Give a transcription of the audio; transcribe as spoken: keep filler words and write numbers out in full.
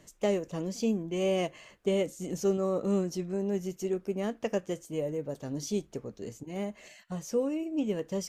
体を楽しんで、で、じその、うん、自分の実力に合った形でやれば楽しいってことですね。あ、そういう意味では確